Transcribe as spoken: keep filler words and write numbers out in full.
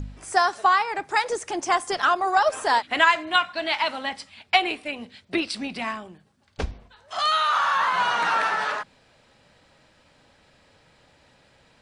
It's a fired apprentice contestant, Omarosa. And I'm not gonna ever let anything beat me down.